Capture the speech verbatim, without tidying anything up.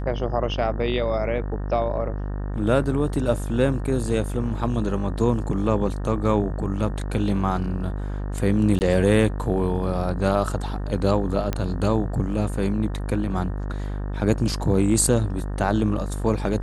كانش حارة شعبية وعراك وبتاع وقرف. لا دلوقتي الافلام كده زي افلام محمد رمضان كلها بلطجة وكلها بتتكلم عن، فاهمني، العراك وده اخد حق ده وده قتل ده، وكلها فاهمني بتتكلم عن حاجات مش كويسة، بتعلم الاطفال حاجات